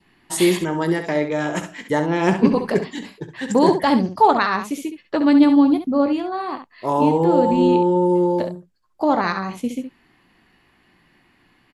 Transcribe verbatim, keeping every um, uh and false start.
Rasis namanya kayak gak, jangan. Bukan, bukan. Kok rasis sih? Temannya monyet gorila. Itu di te- Oh, kok rasis sih?